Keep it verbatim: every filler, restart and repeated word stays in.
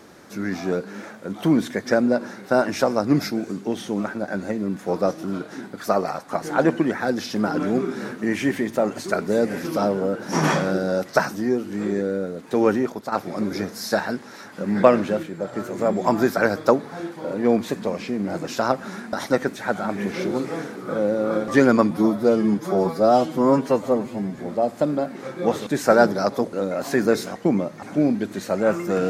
زوج تونس كامله، فان شاء الله نمشوا الأوسو ونحن انهينا المفاوضات القطاع الخاص. على كل حال الاجتماع اليوم يجي في اطار الاستعداد وفي اطار التحضير للتواريخ، وتعرفوا انه جهه الساحل مبرمجه في بقيه الاضراب وامضيت عليها التو يوم ستة وعشرين من هذا الشهر. احنا كاتحاد عام الشغل جينا ممدوده المفاوضات وننتظر المفاوضات. تم وصل اتصالات، السيد رئيس الحكومه يقوم باتصالات